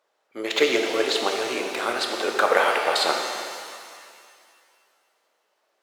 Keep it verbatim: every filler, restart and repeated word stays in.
مےٚ چھےٚ ینہٕ وٲلس معیٲری امتحانس متعلق گھبراہٹ باسان۔